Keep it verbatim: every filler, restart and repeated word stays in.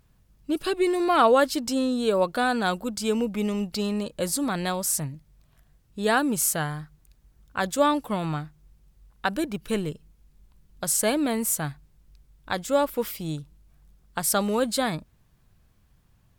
Nipa binom a wɔagye din yie wɔ Ghana agodie mu binom din ne Azuma Nelson, Yami Saa, Adwoa Nkrumah, Abedi Pele, Osei Mensah, Adwoa Fofie, Asamoah Gyan,